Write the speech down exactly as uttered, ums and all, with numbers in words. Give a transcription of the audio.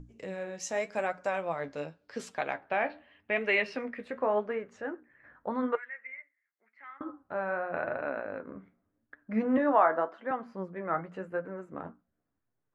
e, şey karakter vardı. Kız karakter. Benim de yaşım küçük olduğu için onun böyle bir uçan e, günlüğü vardı. Hatırlıyor musunuz bilmiyorum. Hiç izlediniz mi?